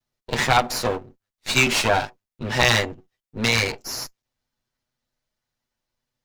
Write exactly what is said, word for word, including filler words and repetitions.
uchafswm, ffiwsia, mhen, mes.